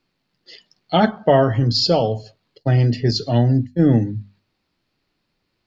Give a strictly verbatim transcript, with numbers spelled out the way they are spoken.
Akbar himself planned his own tomb.